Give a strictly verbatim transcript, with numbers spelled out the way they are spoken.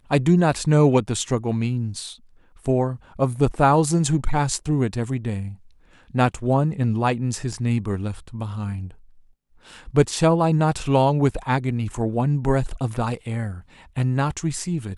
I do not know what the struggle means, for, of the thousands who pass through it every day, not one enlightens his neighbor left behind. But shall I not long with agony for one breath of thy air, and not receive it?